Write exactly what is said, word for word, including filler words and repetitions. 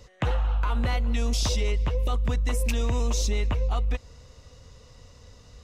I'm that new shit, fuck with this new shit. Up in